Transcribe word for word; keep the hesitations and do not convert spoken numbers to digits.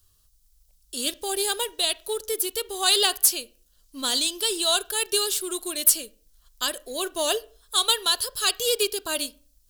এরপরে আমার ব্যাট করতে যেতে ভয় লাগছে। মালিঙ্গা ইয়র্কার দেওয়া শুরু করেছে আর ওর বল আমার মাথা ফাটিয়ে দিতে পারে।